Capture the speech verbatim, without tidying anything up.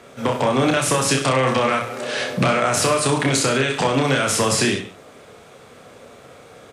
با قانون اساسی قرار دارد. بر اساس حکم صریح قانون اساسی